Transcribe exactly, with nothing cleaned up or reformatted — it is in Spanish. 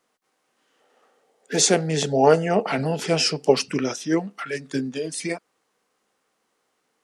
Ese mismo año anuncian su postulación a la intendencia de Barcelona.